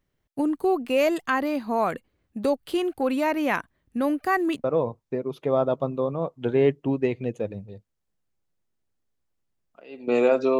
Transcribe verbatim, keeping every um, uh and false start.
ᱩᱱᱠᱩ ᱜᱮᱞ ᱟᱨᱮ ᱦᱚᱲ दक्षिण कोरिया रेया नोंकान मिद करो, फिर उसके बाद अपन दोनों रेड टू देखने चलेंगे। भाई मेरा जो